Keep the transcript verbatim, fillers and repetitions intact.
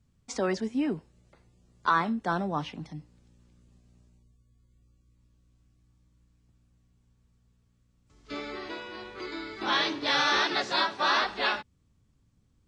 Stories with you. I'm Donna Washington.